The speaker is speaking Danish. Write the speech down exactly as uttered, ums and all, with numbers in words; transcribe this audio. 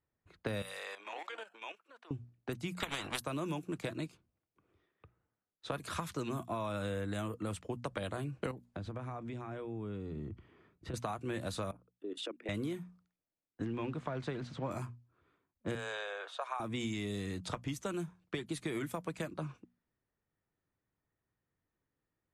Da munkene, munkene, du, da de kom ind, hvis der er noget, munkene kan, ikke? Så er det kraftedeme at øh, lave, lave sprut, der batter, ikke? Jo. Altså, hvad har vi? har jo øh, til at starte med, altså, øh, champagne. En munkefejltagelse, tror jeg. Øh, så har vi øh, trappisterne, belgiske ølfabrikanter.